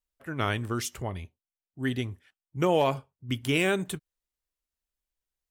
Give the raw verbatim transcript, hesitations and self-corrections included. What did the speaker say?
chapter nine, verse twenty, reading, Noah began to